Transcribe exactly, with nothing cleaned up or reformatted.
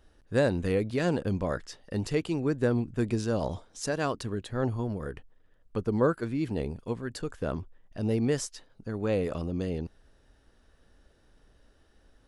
Then they again embarked, and taking with them the gazelle, set out to return homeward. But the murk of evening overtook them, and they missed their way on the main.